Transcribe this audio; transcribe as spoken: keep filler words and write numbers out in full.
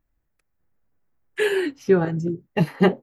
洗碗机。